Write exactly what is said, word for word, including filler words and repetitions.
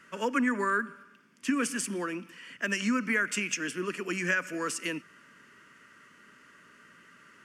Open your word to us this morning, and that you would be our teacher as we look at what you have for us in